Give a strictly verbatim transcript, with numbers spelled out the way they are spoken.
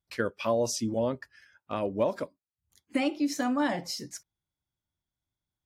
healthcare policy wonk. Uh, welcome. Thank you so much. It's